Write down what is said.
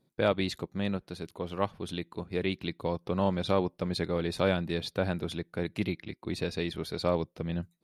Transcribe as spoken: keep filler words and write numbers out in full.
Peapiiskop meenutas, et koos rahvusliku ja riikliku autonoomia saavutamisega oli sajandi eest tähenduslik ka kirikliku iseseisvuse saavutamine.